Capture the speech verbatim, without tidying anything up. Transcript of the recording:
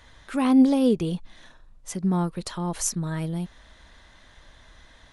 "Grand lady," said Margaret, half smiling.